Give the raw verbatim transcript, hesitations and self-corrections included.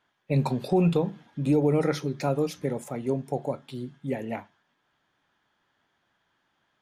En conjunto, dio buenos resultados pero falló un poco aquí y allá.